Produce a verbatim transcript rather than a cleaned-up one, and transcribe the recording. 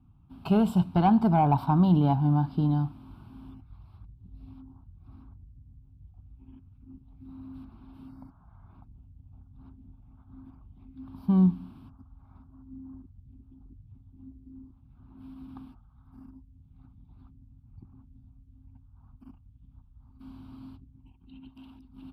Qué desesperante para las familias, me imagino. Mm.